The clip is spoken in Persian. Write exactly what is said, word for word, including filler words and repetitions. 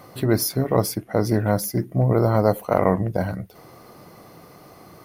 که بسیار آسیب پذیر هستید مورد هدف قرار میدهند.